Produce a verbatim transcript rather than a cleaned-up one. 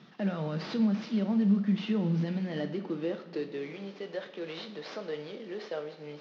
Alors, euh, ce mois-ci, les rendez-vous culture vous amènent à la découverte de l'unité d'archéologie de Saint-Denis, le service